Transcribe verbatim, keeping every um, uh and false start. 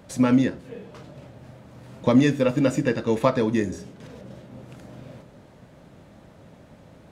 simamia kwa miezi thelathini na sita itakayofuata ya ujenzi.